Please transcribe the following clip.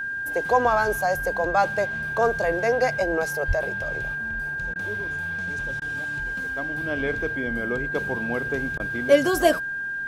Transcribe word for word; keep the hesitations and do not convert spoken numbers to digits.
de cómo avanza este combate contra el dengue en nuestro territorio. Decretamos una alerta epidemiológica por muertes infantiles. El dos de